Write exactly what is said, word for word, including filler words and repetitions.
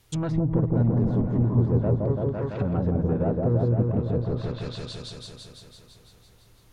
Más importantes son flujos de datos, almacenes de datos y procesos.